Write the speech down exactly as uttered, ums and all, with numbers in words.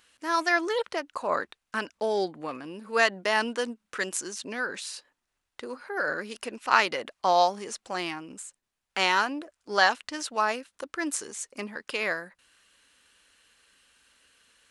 Now there lived at court an old woman who had been the prince's nurse. To her he confided all his plans, and left his wife the princess in her care.